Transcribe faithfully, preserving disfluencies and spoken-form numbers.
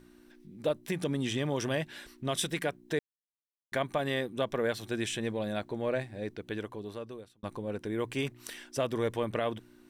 Týmto my nič nemôžeme. No a čo týka tej kampane, za prvé, ja som vtedy ešte nebol ani na komore, hej, to je päť rokov dozadu, ja som na komore tri roky. Za druhé, poviem pravdu,